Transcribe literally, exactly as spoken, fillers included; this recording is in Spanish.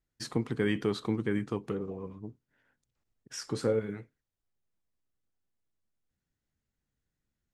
Es complicadito, es complicadito, pero es cosa de...